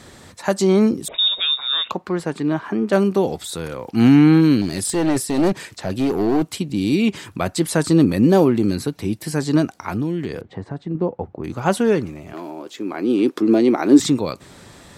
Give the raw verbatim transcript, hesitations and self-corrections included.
사진 커플 사진은 한 장도 없어요. 음, 에스엔에스에는 자기 오오티디 맛집 사진은 맨날 올리면서 데이트 사진은 안 올려요. 제 사진도 없고. 이거 하소연이네요. 지금 많이 불만이 많으신 것 같아요.